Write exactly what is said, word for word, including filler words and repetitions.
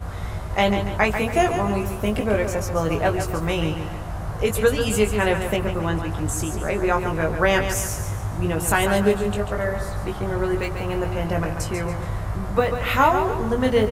And I think that when we think about accessibility, at least for me, it's really easy to kind of think of the ones we can see, right? We all think about ramps, you know, sign language interpreters became a really big thing in the pandemic too. But how limited